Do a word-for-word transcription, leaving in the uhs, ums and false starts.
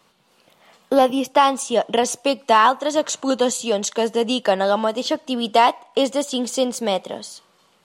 La distància respecte a altres explotacions que es dediquen a la mateixa activitat és de cinc-cents metres.